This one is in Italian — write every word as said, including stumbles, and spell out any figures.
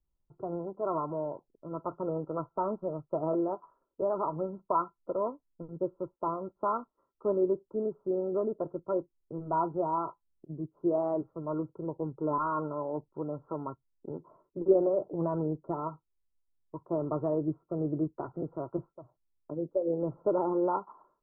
praticamente eravamo in un appartamento, una stanza in hotel, eravamo in quattro in questa stanza con i lettini singoli perché poi in base a di chi è insomma l'ultimo compleanno oppure insomma mh, viene un'amica, ok, in base alle disponibilità, quindi c'era questa amica di mia sorella